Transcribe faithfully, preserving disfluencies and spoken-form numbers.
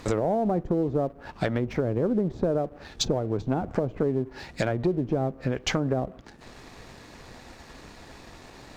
With all my tools up, I made sure I had everything set up so I was not frustrated, and I did the job, and it turned out